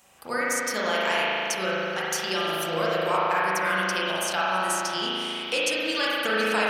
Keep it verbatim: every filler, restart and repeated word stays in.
Words to like I to a, a tea on the floor, like walk backwards around a table and stop on this tea. It took me like thirty-five